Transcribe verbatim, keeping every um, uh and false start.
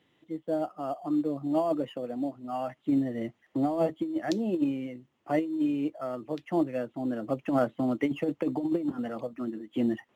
Isa amdo ngaga shore mo ngaga chinere ngaga chin ani 파이니 법총들가 손으로 법총을 손 대출때 공부하느라 법총들 진을